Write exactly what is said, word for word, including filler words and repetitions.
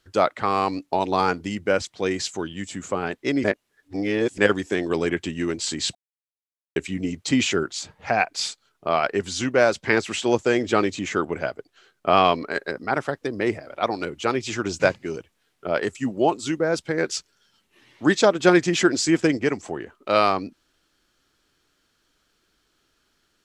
dot com online, the best place for you to find anything and everything related to U N C. If you need t-shirts, hats, uh, if Zubaz pants were still a thing, Johnny T-shirt would have it. Um, matter of fact, they may have it. I don't know. Johnny T-shirt is that good. Uh, if you want Zubaz pants, reach out to Johnny T-shirt and see if they can get them for you. Um,